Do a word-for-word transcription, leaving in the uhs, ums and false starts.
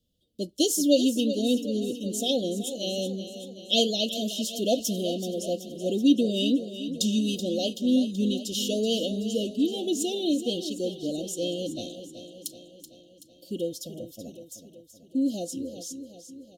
But this is what you've been going through in silence, and I liked how she stood up to him. I was like, what are we doing? Do you even like me? You need to show it. And he was like, you never said anything. She goes, well, I'm saying it now. Kudos to her for that. Who has yours?